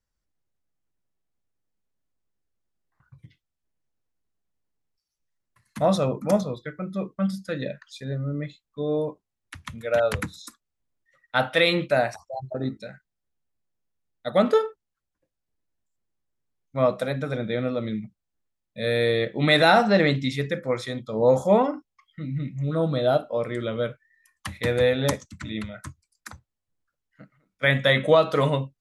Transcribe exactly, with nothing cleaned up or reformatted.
Vamos a, vamos a buscar cuánto, cuánto está ya. Ciudad de México, grados. A treinta está ahorita. ¿A cuánto? Bueno, treinta, treinta y uno es lo mismo. Eh, humedad del veintisiete por ciento. Ojo, una humedad horrible. A ver, G D L, clima. Treinta y cuatro.